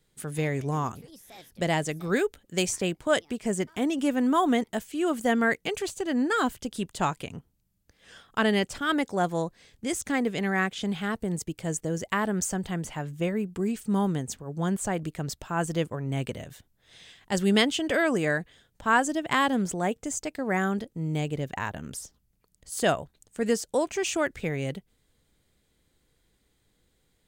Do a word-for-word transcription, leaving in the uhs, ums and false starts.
for very long. But as a group, they stay put because at any given moment, a few of them are interested enough to keep talking. On an atomic level, this kind of interaction happens because those atoms sometimes have very brief moments where one side becomes positive or negative. As we mentioned earlier, positive atoms like to stick around negative atoms. So, for this ultra-short period,